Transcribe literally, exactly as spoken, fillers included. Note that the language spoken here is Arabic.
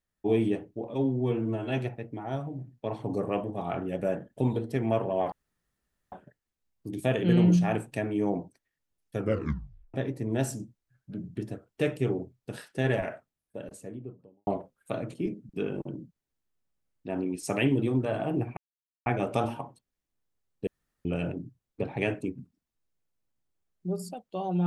وأول ما نجحت معاهم راحوا جربوها على اليابان قنبلتين مرة واحدة. الفرق بينهم مش امم عارف كام يوم. فبقت الناس ب- بتبتكر وتخترع في أساليب الدمار. فأكيد يعني سبعين مليون ده أقل حاجة تلحق ل- بالحاجات دي. بالظبط اه.